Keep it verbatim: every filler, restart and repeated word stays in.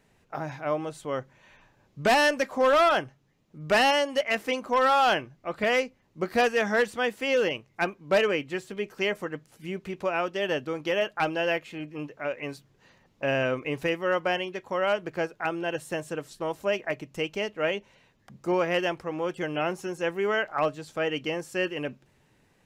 I, I almost swore. Ban the Quran. Ban the effing Quran. Okay? Because it hurts my feeling. I'm, by the way, just to be clear for the few people out there that don't get it, I'm not actually in, uh, in, um, in favor of banning the Quran because I'm not a sensitive snowflake. I could take it, right? Go ahead and promote your nonsense everywhere. I'll just fight against it in a